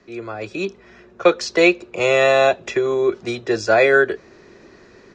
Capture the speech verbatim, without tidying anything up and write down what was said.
My heat, cook steak and to the desired